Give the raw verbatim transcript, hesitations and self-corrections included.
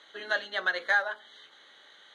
Hay una línea marejada